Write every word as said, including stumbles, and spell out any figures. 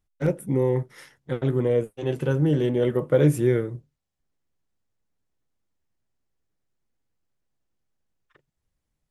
No, alguna vez en el Transmilenio algo parecido.